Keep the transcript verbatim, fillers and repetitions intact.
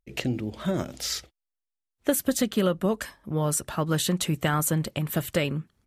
Kindle Hearts. This particular book was published in two thousand fifteen.